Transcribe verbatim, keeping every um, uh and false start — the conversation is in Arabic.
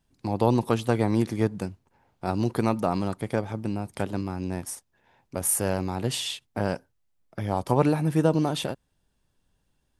موضوع النقاش ده جميل جدا. آه، ممكن ابدا اعمله كده كده، بحب ان انا اتكلم مع الناس. بس آه، معلش، آه، يعتبر اللي احنا فيه ده مناقشه.